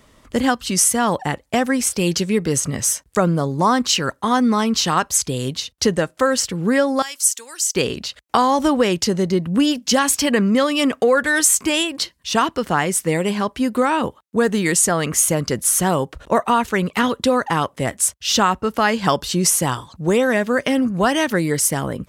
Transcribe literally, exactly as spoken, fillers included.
that helps you sell at every stage of your business. From the launch your online shop stage to the first real-life store stage, all the way to the did we just hit a million orders stage. Shopify's there to help you grow. Whether you're selling scented soap or offering outdoor outfits, Shopify helps you sell. Wherever and whatever you're selling,